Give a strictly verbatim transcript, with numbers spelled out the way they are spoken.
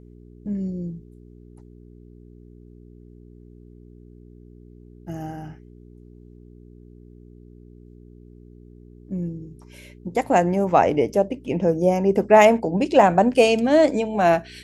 Ừm. À. Ừm, chắc là như vậy để cho tiết kiệm thời gian đi. Thực ra em cũng biết làm bánh kem á, nhưng mà